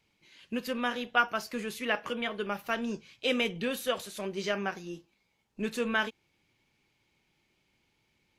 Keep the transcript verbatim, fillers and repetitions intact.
Ne te marie pas parce que je suis la première de ma famille et mes deux sœurs se sont déjà mariées. Ne te marie